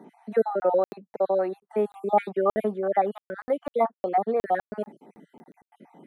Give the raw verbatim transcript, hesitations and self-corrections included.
lloró y todo, y te decía, llora y llora, y no de que las pelas le dan